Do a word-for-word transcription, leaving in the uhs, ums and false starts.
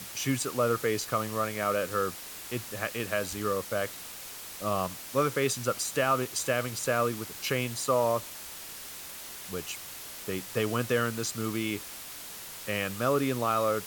shoots at Leatherface coming running out at her. It it has zero effect. Um, Leatherface ends up stabbing, stabbing Sally with a chainsaw, which they they went there in this movie. And Melody and Lila